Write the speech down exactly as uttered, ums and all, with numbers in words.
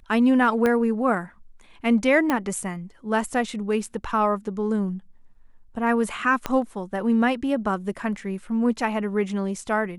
I knew not where we were, and dared not descend, lest I should waste the power of the balloon. But I was half hopeful that we might be above the country from which I had originally started.